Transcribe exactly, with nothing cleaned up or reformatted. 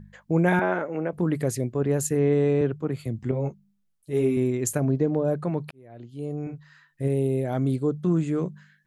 Una, una publicación podría ser, por ejemplo, eh, está muy de moda como que alguien, eh, amigo tuyo,